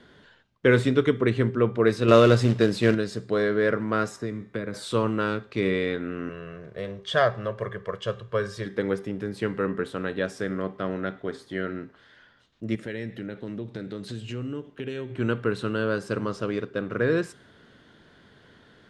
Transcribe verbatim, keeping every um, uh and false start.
Pero siento que, por ejemplo, por ese lado de las intenciones se puede ver más en persona que en, en chat, ¿no? Porque por chat tú puedes decir tengo esta intención, pero en persona ya se nota una cuestión diferente, una conducta. Entonces yo no creo que una persona deba ser más abierta en redes